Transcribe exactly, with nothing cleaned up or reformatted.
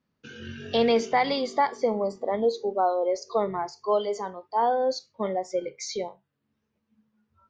En esta lista se muestran los jugadores con más goles anotados con la selección.